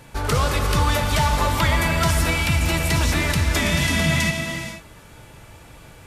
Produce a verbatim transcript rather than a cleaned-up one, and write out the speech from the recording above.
Продиктуй, як я повинен на світі цим жити.